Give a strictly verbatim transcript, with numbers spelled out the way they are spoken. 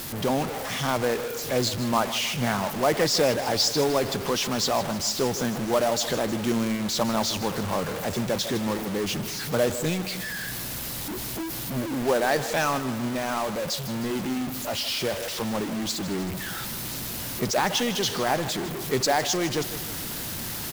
don't have it as much now. Like I said, I still like to push myself and still think, what else could I be doing? Someone else is working harder. I think that's good motivation. But I think what I've found now that's maybe a shift from what it used to be, it's actually just gratitude. It's actually just